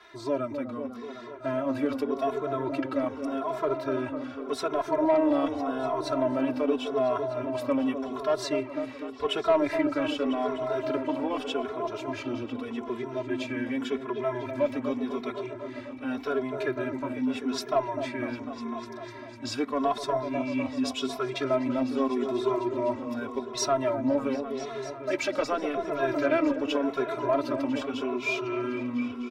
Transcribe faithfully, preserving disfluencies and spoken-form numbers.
wzorem tego odwiertu, bo tam wpłynęło kilka ofert. Ocena formalna, ocena merytoryczna, ustalenie punktacji. Poczekamy chwilkę jeszcze na tryb odwoławczy, chociaż myślę, że tutaj nie powinno być większych problemów. Dwa tygodnie to taki termin, kiedy powinniśmy stanąć z wykonawcą i z przedstawicielami nadzoru i dozoru do podpisania umowy. No i przekazanie terenu, początek marca, to myślę, że już